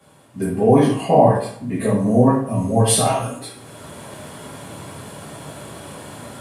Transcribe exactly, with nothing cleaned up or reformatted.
The boy's heart became more and more silent.